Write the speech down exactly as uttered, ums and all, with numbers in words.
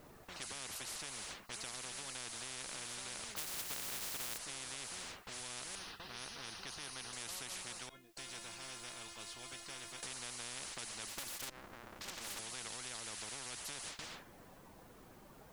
كبار في السن يتعرضون للقصف الإسرائيلي والكثير منهم يستشهدون نتيجة هذا القصف، وبالتالي فإنني قد نبهت المفوضية العليا على ضرورة